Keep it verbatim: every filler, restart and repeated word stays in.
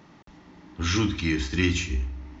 жуткие встречи